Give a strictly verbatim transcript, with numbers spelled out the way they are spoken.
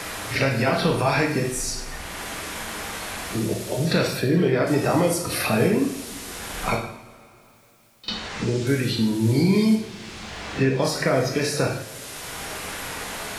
Gladiator war halt jetzt ein guter Film, der hat mir damals gefallen, aber nun würde ich nie den Oscar als bester